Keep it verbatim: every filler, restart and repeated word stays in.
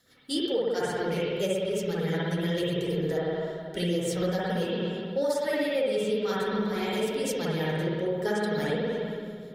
ഈ പോഡ്കാസ്റ്റിലൂടെ S B S Malayalam നിങ്ങളിലേക്ക് എത്തിക്കുന്നത്. പ്രിയ ശ്രോതാക്കളെ, ഓസ്ട്രേലിയയിലെ ദേശീയ മാധ്യമമായ എസ് ബി എസ് മലയാളത്തിൽ പോഡ്കാസ്റ്റുമായി